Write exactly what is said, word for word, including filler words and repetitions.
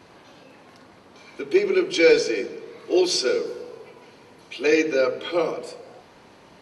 The people of Jersey also played their part